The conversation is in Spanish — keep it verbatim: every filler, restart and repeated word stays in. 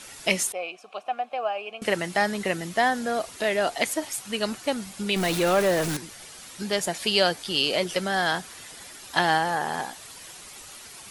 Este, y supuestamente va a ir incrementando, incrementando, pero ese es, digamos que mi mayor eh, desafío aquí, el tema uh,